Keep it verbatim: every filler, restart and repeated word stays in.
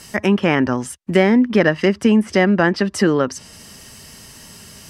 and candles. Then get a fifteen stem bunch of tulips.